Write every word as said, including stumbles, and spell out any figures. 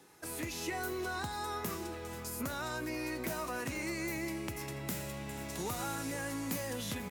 Священном с нами говорит пламя не сжигает.